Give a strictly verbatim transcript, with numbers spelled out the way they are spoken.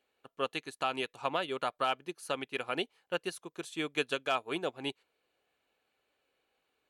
प्रत्येक स्थानीय तहमा एउटा प्राविधिक समिति रहने र त्यसको कृषियोग्य जग्गा होइन भनी